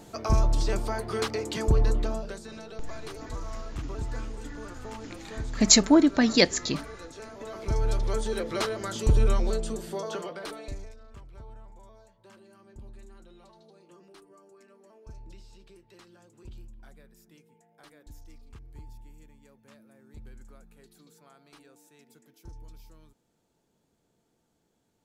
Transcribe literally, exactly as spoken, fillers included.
Хачапури по-едски.